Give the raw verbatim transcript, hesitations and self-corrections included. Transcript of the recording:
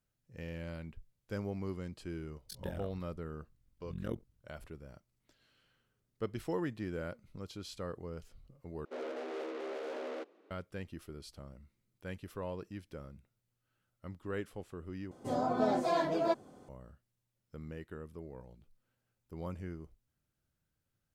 and then we'll move into it's a down. whole nother book nope. after that. But before we do that, let's just start with a word. God, thank you for this time. Thank you for all that you've done. I'm grateful for who you are, the maker of the world, the one who